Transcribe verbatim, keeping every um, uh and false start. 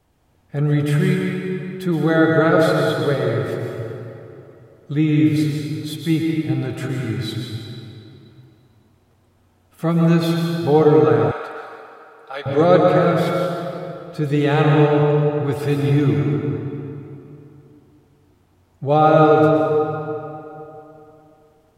and retreat to where grasses wave, leaves speak in the trees. From this borderland, I broadcast to the animal within you. Wild,